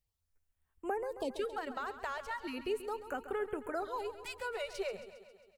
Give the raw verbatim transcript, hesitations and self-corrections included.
મને કચુંબરમાં તાજા લેટીસનો કકરો ટુકડો હોય તે ગમે છે.